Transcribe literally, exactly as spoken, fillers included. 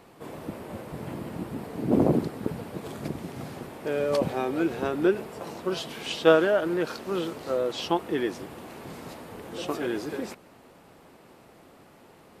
وحامل حامل خرجت في الشارع اللي خرج الشون إليزي الشون إليزي